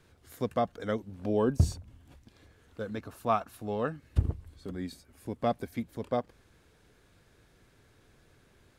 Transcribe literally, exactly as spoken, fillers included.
flip up and out boards that make a flat floor. So these flip up, the feet flip up.